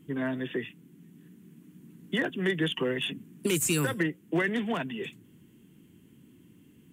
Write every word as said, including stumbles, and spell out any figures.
you know, and I say, you have to make this correction. Me too. That be when you want it.